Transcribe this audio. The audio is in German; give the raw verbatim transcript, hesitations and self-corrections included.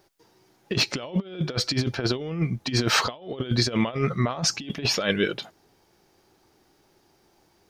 Ich glaube, dass diese Person, diese Frau oder dieser Mann maßgeblich sein wird.